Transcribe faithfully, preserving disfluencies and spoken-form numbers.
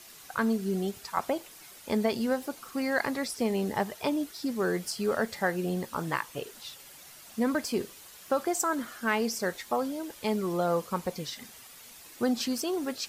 on a unique topic and that you have a clear understanding of any keywords you are targeting on that page. Number two, focus on high search volume and low competition. When choosing which